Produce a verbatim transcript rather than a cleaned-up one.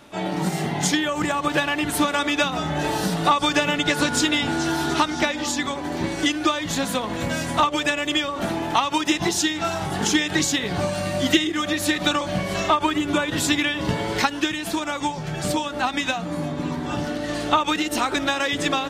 주여, 우리 아버지 하나님 소원합니다. 아버지 하나님께서 친히 함께해 주시고 인도해 주셔서 아버지 하나님이여, 아버지의 뜻이, 주의 뜻이 이제 이루어질 수 있도록 아버지 인도해 주시기를 간절히 소원하고 소원합니다. 아버지, 작은 나라이지만